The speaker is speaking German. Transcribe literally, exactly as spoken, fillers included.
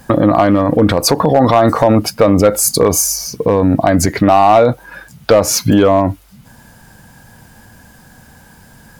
in eine Unterzuckerung reinkommt, dann setzt es ähm, ein Signal, dass wir